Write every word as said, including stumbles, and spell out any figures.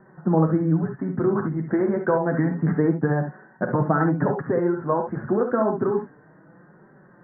mal ein bisschen Auszeit braucht, ist in die Ferien gegangen, gönnt sich dort äh, ein paar feine Cocktails, lässt sich gut gehen und daraus